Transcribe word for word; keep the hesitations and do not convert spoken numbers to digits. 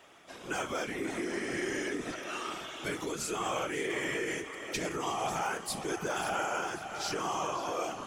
نبرید بگذارید که راحت بدهد جان.